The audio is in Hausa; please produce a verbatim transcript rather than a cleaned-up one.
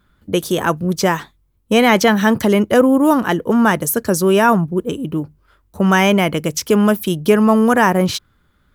da ke Abuja yana jan hankalin ɗaruruwan al'umma da suka zo yawon buɗe ido, kuma yana daga cikin mafi girman wuraren